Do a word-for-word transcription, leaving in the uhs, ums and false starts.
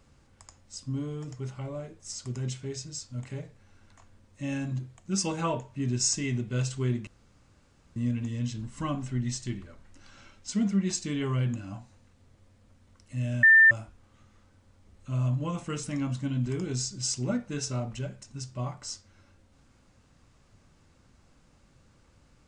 Smooth with highlights, with edge faces, okay? And this will help you to see the best way to get the Unity engine from three D Studio. So we're in three D Studio right now, and uh, um, one of the first things I'm going to do is select this object, this box,